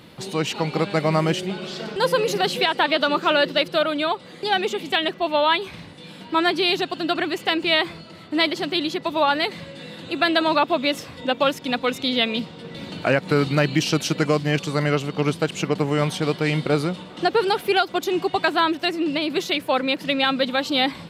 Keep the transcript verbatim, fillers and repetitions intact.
Coś konkretnego na myśli? No są mistrzostwa świata, wiadomo, halo tutaj w Toruniu. Nie mam jeszcze oficjalnych powołań. Mam nadzieję, że po tym dobrym występie znajdę się na tej liście powołanych i będę mogła pobiec dla Polski na polskiej ziemi. A jak te najbliższe trzy tygodnie jeszcze zamierzasz wykorzystać, przygotowując się do tej imprezy? Na pewno chwilę odpoczynku. Pokazałam, że to jest w najwyższej formie, w której miałam być właśnie